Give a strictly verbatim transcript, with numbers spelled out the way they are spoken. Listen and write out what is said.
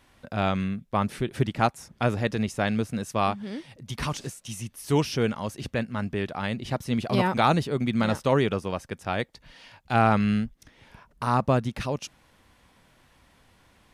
ähm, waren für, für die Katz. Also hätte nicht sein müssen. Es war, mhm. die Couch ist, die sieht so schön aus. Ich blende mal ein Bild ein. Ich habe sie nämlich auch ja. noch gar nicht irgendwie in meiner ja. Story oder sowas gezeigt. Ähm, aber die Couch